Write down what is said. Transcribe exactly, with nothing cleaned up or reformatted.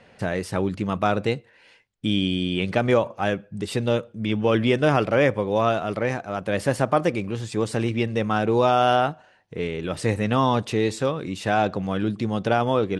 esa, esa última parte. Y en cambio, al- yendo, vi- volviendo es al revés, porque vos al revés atravesás esa parte que incluso si vos salís bien de madrugada, eh, lo haces de noche, eso, y ya como el último tramo, que